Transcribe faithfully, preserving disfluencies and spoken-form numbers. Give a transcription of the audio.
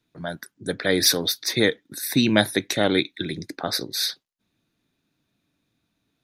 The play solves thematically linked puzzles.